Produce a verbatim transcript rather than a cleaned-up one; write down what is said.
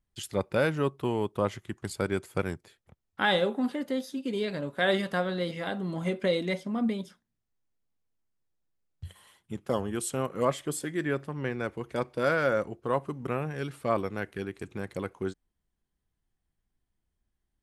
estratégia ou tu, tu acha que pensaria diferente? Ah, eu com certeza seguiria, cara. O cara já tava aleijado, morrer pra ele ia ser uma bênção. Então, e o senhor, eu acho que eu seguiria também, né? Porque até o próprio Bran, ele fala, né? Que ele, que ele tem aquela coisa